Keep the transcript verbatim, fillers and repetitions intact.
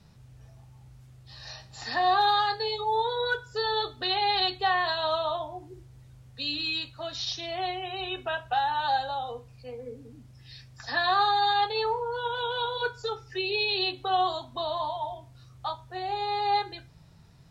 他令我责备高，比可谁爸爸老开。他令我做 fi gbogbo ọpẹ́ mi